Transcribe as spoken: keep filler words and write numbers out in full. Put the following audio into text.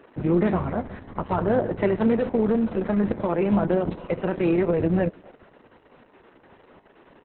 Included ആണ്. അപ്പോൾ അത് ചില സമയത്ത് കൂടും, ചില സമയത്ത് കുറയും. അത് എത്ര പേര് വരുന്ന